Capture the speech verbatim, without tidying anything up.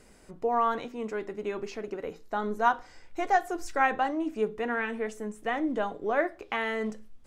boron. If you enjoyed the video, be sure to give it a thumbs up. Hit that subscribe button if you've been around here since then. Don't lurk, and